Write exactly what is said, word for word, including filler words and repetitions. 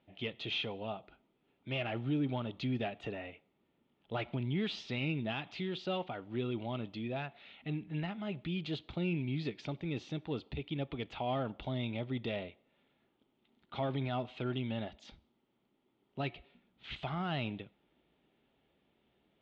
get to show up. Man, I really want to do that today. Like when you're saying that to yourself, I really want to do that. And, and that might be just playing music, something as simple as picking up a guitar and playing every day, carving out thirty minutes. Like find